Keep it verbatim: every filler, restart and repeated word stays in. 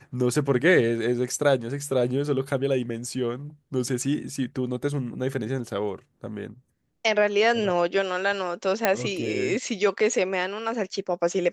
No sé por qué, es, es extraño, es extraño, solo cambia la dimensión. No sé si, si tú notas un- una diferencia en el sabor también. En realidad Ajá. no, yo no la noto. O sea, Ok. si, si yo que sé, me dan una salchipapa, si le